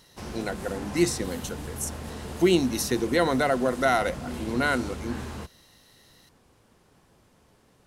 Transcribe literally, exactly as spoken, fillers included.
una grandissima incertezza. Quindi se dobbiamo andare a guardare in un anno, in